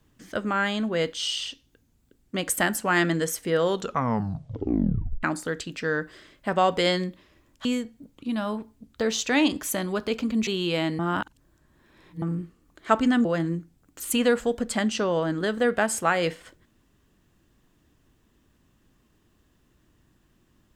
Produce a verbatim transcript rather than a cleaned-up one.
of mine, which makes sense why I'm in this field. Um, counselor, teacher have all been, you know, their strengths and what they can contribute, and uh, um, helping them go and see their full potential and live their best life.